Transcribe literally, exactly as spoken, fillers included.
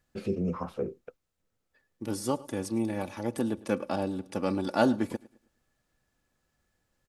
في جنيه حرفيا. بالظبط يا زميلي، هي الحاجات اللي بتبقى اللي بتبقى من القلب كده.